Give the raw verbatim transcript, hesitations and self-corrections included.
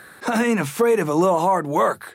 I ain't afraid of a little hard work.